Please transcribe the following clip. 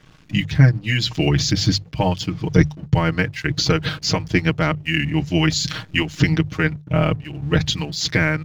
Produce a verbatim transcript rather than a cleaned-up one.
you can use voice. This is part of what they call biometrics. So something about you, your voice, your fingerprint, uh, your retinal scan,